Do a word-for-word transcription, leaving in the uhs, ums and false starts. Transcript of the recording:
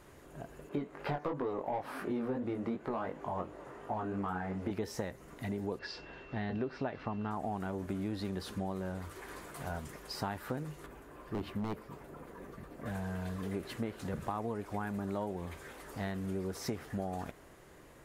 uh, it's capable of even being deployed on on my bigger set, and it works. And it looks like from now on I will be using the smaller um, siphon, which make uh, which makes the power requirement lower, and you will save more